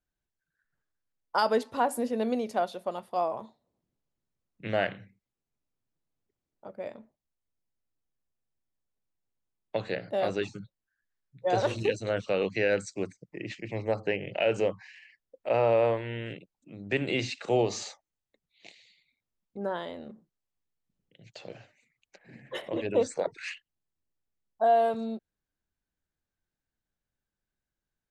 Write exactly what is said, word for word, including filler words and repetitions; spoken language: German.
Aber ich passe nicht in eine Minitasche von einer Frau. Nein. Okay. Okay, Äh, also ich, das ja. war die erste neue Frage. Okay, alles gut. Ich, ich muss nachdenken. Also, ähm, bin ich groß? Nein. Toll. Okay, du bist dran. Ähm,